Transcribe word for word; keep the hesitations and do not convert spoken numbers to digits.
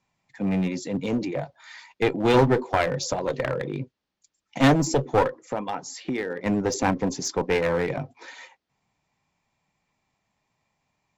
communities in India, it will require solidarity and support from us here in the San Francisco Bay Area.